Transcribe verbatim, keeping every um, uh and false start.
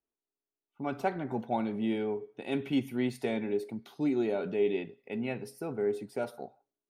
From a technical point of view, the M P three standard is completely outdated, and yet it's still very successful.